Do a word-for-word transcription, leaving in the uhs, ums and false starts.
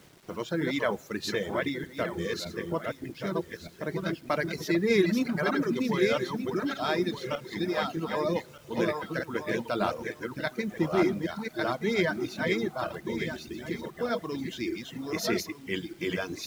Rosario ir a ofrecer libertad de ese cuatro acusados para que, para que se dé el mismo parámetro que puede darse en Buenos Aires, donde el espectáculo es de alta lado. Que la gente venga, la vea y se va a reconocer y que pueda producir. Ese es el, el ansiedad.